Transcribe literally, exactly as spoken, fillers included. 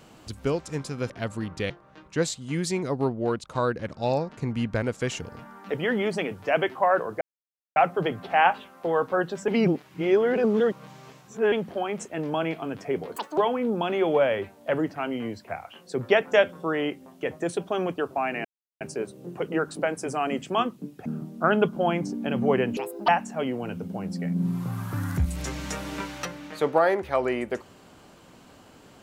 It's built into the everyday. Just using a rewards card at all can be beneficial. If you're using a debit card or God forbid cash for purchasing, be dealer to putting points and money on the table. It's throwing money away every time you use cash. So get debt-free, get disciplined with your finances, put your expenses on each month, earn the points, and avoid interest. That's how you win at the points game. So Brian Kelly, the